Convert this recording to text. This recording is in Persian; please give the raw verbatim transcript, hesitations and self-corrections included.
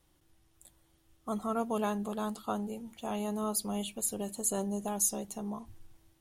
آنها را بلند بلند خواندیم. جریان آزمایش به صورت زنده در سایت ما